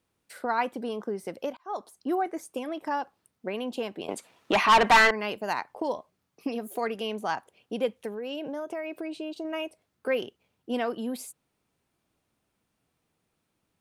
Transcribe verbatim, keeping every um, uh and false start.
Try to be inclusive. It helps. You are the Stanley Cup reigning champions. You had a banner night for that. Cool. You have forty games left. You did three military appreciation nights. Great. You know, you